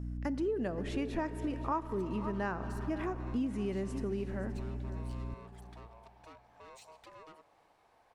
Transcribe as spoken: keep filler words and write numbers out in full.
And do you know, she attracts me awfully even now, yet how easy it is to leave her.